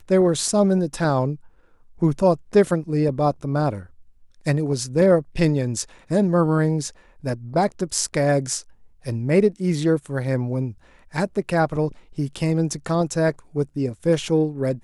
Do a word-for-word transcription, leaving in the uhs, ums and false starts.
There were some in the town who thought differently about the matter, and it was their opinions and murmurings that backed up Skaggs and made it easier for him when, at the Capitol, he came into contact with the official Red